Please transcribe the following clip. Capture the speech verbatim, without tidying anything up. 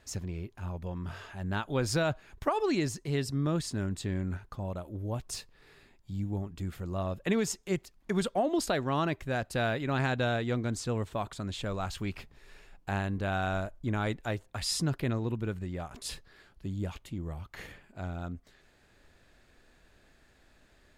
seventy-eight album. And that was uh, probably his, his most known tune called uh, What You Won't Do for Love. And it was, it, it was almost ironic that, uh, you know, I had uh, Young Gun Silver Fox on the show last week. And, uh, you know, I, I, I snuck in a little bit of the yacht, the yachty rock. Um,